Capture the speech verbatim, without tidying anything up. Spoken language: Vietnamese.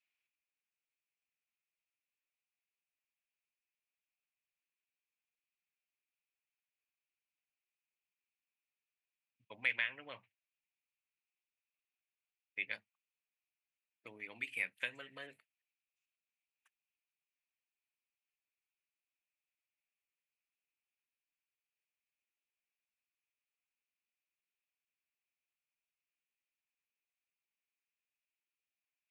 Cũng may mắn, đúng hông? Thiệt á. Tui hổng biết khi nào tới mới mới